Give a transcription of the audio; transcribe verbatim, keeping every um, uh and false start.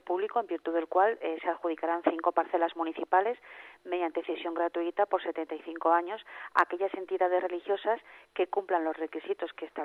público, en virtud del cual eh, se adjudicarán cinco parcelas municipales mediante cesión gratuita por setenta y cinco años a aquellas entidades religiosas que cumplan los requisitos que establece